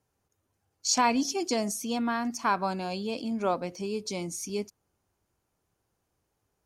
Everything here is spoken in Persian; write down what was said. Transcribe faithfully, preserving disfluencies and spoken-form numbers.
شریک جنسی من توانایی این رابطهی جنسی